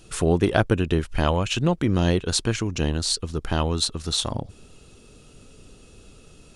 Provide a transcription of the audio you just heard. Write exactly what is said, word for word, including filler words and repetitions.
For the appetitive power should not be made a special genus of the powers of the soul.